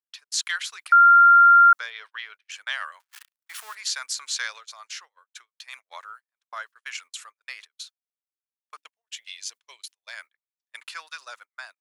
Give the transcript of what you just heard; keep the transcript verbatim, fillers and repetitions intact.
had scarcely captured the Bay of Rio de Janeiro before he sent some sailors on shore to obtain water and buy provisions from the natives. But the Portuguese opposed the landing and killed eleven men,